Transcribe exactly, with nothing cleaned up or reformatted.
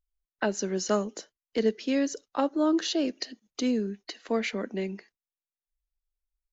As a result, it appears oblong-shaped due to foreshortening.